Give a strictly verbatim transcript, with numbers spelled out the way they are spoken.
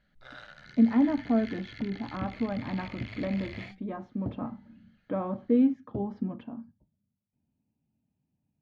In einer Folge spielte Arthur in einer Rückblende Sophias Mutter, Dorothys Großmutter.